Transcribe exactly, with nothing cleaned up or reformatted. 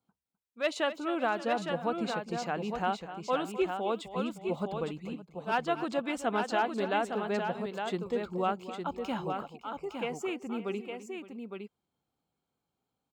वह शत्रु राजा बहुत ही शक्तिशाली था और उसकी फौज भी बहुत बड़ी थी। राजा को जब ये समाचार मिला तो वह बहुत चिंतित हुआ कि अब क्या होगा, अब कैसे इतनी बड़ी कैसे इतनी बड़ी